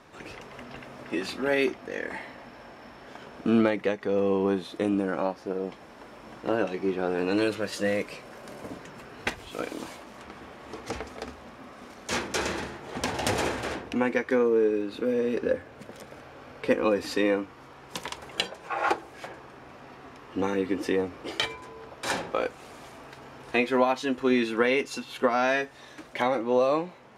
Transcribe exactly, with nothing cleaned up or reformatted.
He's right there. And my gecko was in there also. They like each other. And then there's my snake. Show you. My gecko is right there. Can't really see him. Now you can see him. But thanks for watching. Please rate, subscribe, comment below.